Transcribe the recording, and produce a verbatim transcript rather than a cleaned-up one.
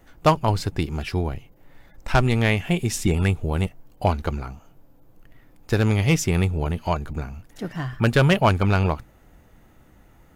ต้องเอาสติมาช่วยทำยังไงให้ไอเสียงในหัวเนี่ยอ่อนกำลังจะทำยังไงให้เสียงในหัวเนี่ยอ่อนกำลังมันจะไม่อ่อนกำลังหรอก